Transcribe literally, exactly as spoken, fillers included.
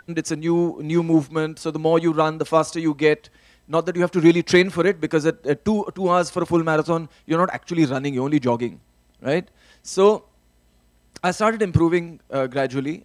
it's a new new movement, so the more you run, the faster you get. Not that you have to really train for it, because at, at two, two hours for a full marathon, you're not actually running, you're only jogging, right? So I started improving uh, gradually,